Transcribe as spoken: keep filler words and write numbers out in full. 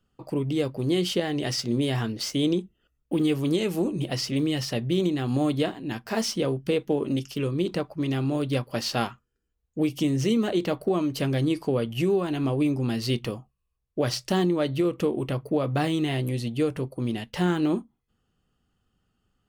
kurudia kunyesha ni asilimia hamsini, unyevunyevu ni asilimia sabini na moja na kasi ya upepo ni kilomita kumi na moja kwa saa. Wiki nzima itakuwa mchanganyiko wa jua na mawingu mazito. Wastani wa joto utakuwa baina ya nyuzi joto kumi na tano